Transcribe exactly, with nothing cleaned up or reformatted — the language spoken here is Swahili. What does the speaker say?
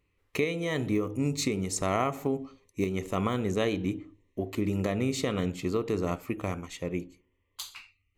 Kenya ndiyo nchi yenye sarafu yenye thamani zaidi ukilinganisha na nchi zote za Afrika ya Mashariki.